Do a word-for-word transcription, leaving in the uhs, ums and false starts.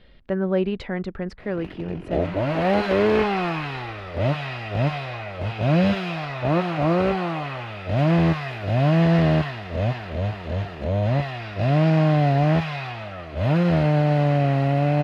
Then the lady turned to Prince Curlicue and said,